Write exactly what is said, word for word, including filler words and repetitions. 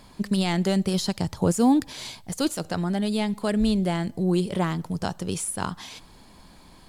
milyen döntéseket hozunk. Ezt úgy szoktam mondani, hogy ilyenkor minden új ránk mutat vissza.